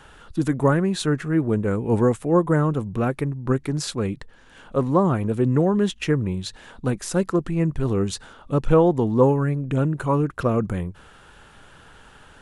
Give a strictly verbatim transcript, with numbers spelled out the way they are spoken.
Through the grimy surgery window, over a foreground of blackened brick and slate, a line of enormous chimneys, like cyclopean pillars, upheld the lowering, dun-colored cloud bank.